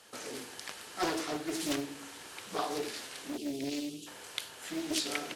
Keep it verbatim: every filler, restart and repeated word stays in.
أنا تحدث من بعض المؤمنين في